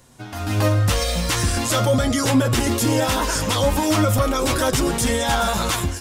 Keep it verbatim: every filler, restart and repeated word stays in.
Sapo mengi umepitia, maovu ulofanya ukajutia.